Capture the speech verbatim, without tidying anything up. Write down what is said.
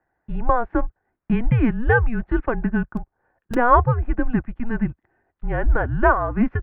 ഈ മാസം എന്റെ എല്ലാ മ്യൂച്വൽ ഫണ്ടുകൾക്കും ലാഭവിഹിതം ലഭിക്കുന്നതിൽ ഞാൻ നല്ല ആവേശ